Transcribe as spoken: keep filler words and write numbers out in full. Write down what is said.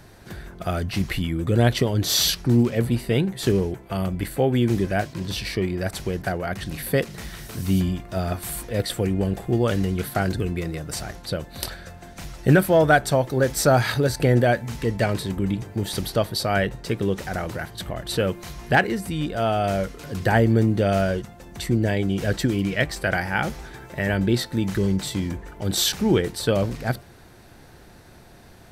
uh, G P U. We're going to actually unscrew everything. So um, before we even do that, and just to show you that's where that will actually fit, the uh, X forty-one cooler, and then your fan is going to be on the other side. So enough of all that talk. Let's uh, let's get that get down to the gritty. Move some stuff aside. Take a look at our graphics card. So that is the uh, Diamond uh, two ninety uh, two eighty X that I have, and I'm basically going to unscrew it. So I have